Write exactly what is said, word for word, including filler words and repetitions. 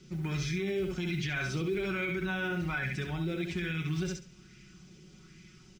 بازی خیلی جذابی رو ارائه بدن و احتمال داره که روز